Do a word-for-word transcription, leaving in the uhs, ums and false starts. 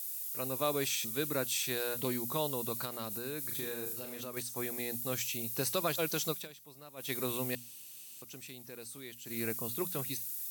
Planowałeś wybrać się do Yukonu, do Kanady, gdzie zamierzałeś swoje umiejętności testować, ale też no, chciałeś poznawać, jak rozumiem, o czym się interesujesz, czyli rekonstrukcją historii.